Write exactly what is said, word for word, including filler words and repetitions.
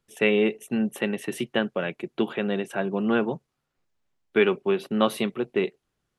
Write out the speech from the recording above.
se, se necesitan para que tú generes algo nuevo, pero pues no siempre te,